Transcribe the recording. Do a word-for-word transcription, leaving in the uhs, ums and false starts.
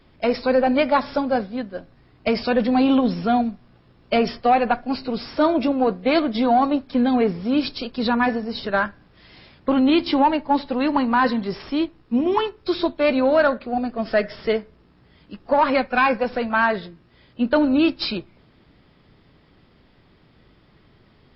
É a história da negação da vida. É a história de uma ilusão. É a história da construção de um modelo de homem que não existe e que jamais existirá. Para o Nietzsche, o homem construiu uma imagem de si muito superior ao que o homem consegue ser. E corre atrás dessa imagem. Então Nietzsche